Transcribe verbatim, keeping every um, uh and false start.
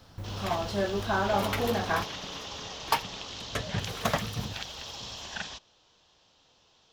ขอเชิญลูกค้ารอสักครู่นะคะ